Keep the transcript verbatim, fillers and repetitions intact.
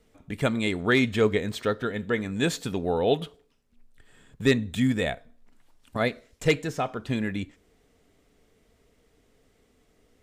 becoming a Rage Yoga instructor and bringing this to the world, then do that, right? Take this opportunity.